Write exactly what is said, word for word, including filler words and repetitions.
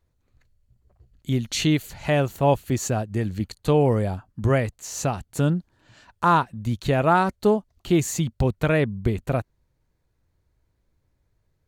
Il Chief Health Officer del Victoria, Brett Sutton, ha dichiarato che si potrebbe trattare